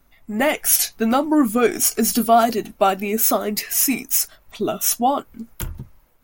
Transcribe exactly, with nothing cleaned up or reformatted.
Next, the number of votes is divided by the assigned seats plus one.